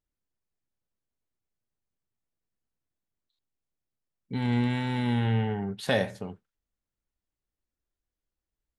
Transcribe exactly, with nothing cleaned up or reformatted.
Hum, certo.